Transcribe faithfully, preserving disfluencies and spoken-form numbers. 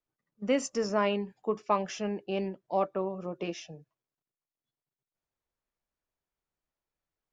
This design could function in auto-rotation.